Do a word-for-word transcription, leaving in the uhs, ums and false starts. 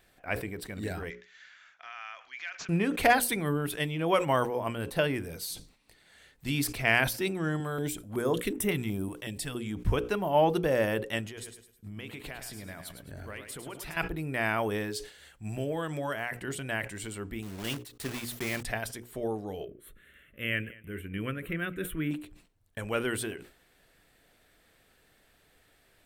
I think it's going to be yeah. great. Uh, we got some new casting rumors, and you know what, Marvel? I'm going to tell you this. These casting rumors will continue until you put them all to bed and just make a casting announcement, yeah. right? So what's happening now is more and more actors and actresses are being linked to these Fantastic Four roles. And there's a new one that came out this week, and whether it's a